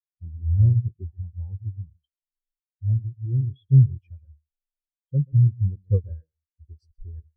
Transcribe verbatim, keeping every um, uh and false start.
and now that we have all we want, and that we understand each other, jump down from the tow there and disappear.